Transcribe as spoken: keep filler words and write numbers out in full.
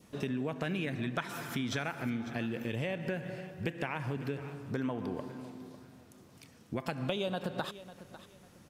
الوطنية للبحث في جرائم الإرهاب بالتعهد بالموضوع. وقد بينت التحقيق